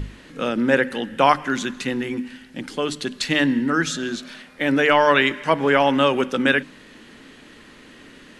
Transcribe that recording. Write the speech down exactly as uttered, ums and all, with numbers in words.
uh, medical doctors attending and close to ten nurses, and they already probably all know what the medical